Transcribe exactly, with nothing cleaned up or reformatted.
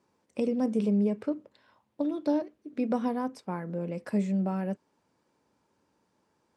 Elma dilimi yapıp onu da bir baharat var böyle kajun baharatı.